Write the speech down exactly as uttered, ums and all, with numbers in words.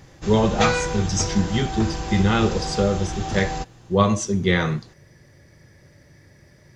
brought us a distributed denial-of-service attack once again.